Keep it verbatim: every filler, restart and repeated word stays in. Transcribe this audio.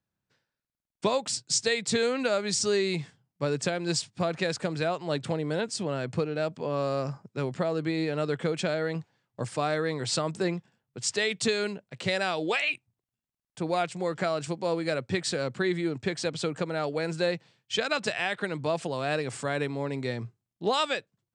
Folks, stay tuned. Obviously, by the time this podcast comes out in like twenty minutes, when I put it up, uh, there will probably be another coach hiring or firing or something. But stay tuned. I cannot wait to watch more college football. We got a picks uh, preview and picks episode coming out Wednesday. Shout out to Akron and Buffalo adding a Friday morning game. Love it.